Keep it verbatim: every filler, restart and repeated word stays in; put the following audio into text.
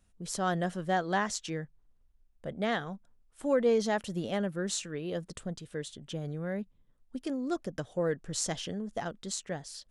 We saw enough of that last year. But now, four days after the anniversary of the twenty-first of January, we can look at the horrid procession without distress.